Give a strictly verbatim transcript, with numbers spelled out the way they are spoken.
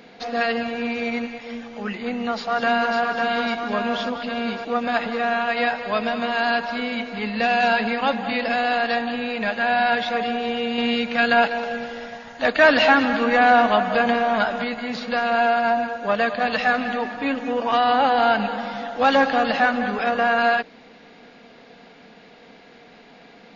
قل إن صلاتي ونسكي ومحياي ومماتي لله رب العالمين لا شريك له لك الحمد يا ربنا بالإسلام ولك الحمد بالقرآن ولك الحمد على